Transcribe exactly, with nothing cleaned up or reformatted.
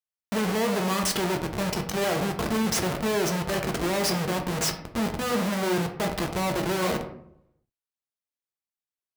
They rode the monster with the pointed tail, who cleaves the holes and breaketh walls and weapons, who heard when they infected all the world.